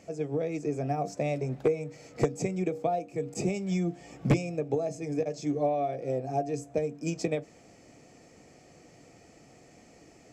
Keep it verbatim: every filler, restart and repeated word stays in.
Positive raise is an outstanding thing. Continue to fight. Continue being the blessings that you are. And I just thank each and every